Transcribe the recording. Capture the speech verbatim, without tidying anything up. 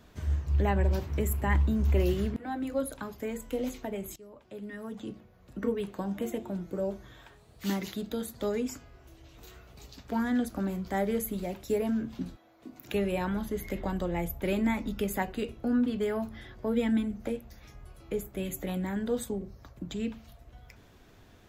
La verdad está increíble. Bueno, amigos, ¿a ustedes qué les pareció el nuevo Jeep Rubicon que se compró Marquitos Toys? Pongan en los comentarios si ya quieren que veamos este cuando la estrena y que saque un video, obviamente, este estrenando su Jeep.